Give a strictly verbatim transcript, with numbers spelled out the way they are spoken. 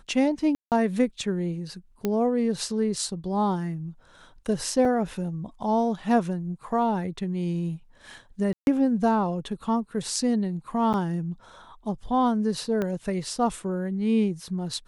Chanting thy victories gloriously sublime, the seraphim all heaven cry to me, that even thou to conquer sin and crime, upon this earth a sufferer needs must